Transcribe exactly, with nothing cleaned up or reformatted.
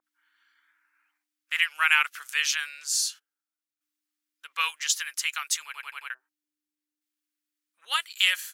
They didn't run out of provisions. The boat just didn't take on too much winter. What if